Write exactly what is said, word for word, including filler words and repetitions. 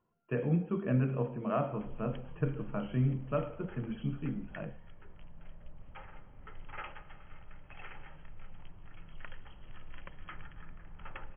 Der Umzug endet auf dem Rathausplatz, der zu Fasching Platz des himmlischen Friedens heißt.